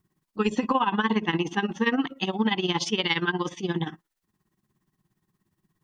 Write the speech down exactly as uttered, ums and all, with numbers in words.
Goizeko hamarretan izan zen egunari hasiera emango ziona.